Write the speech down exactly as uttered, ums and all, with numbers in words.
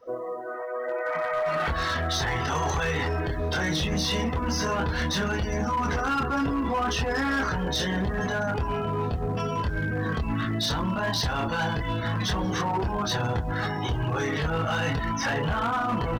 谁都会褪去青涩，这一路的奔波却很值得。上班下班重复着，因为热爱才那么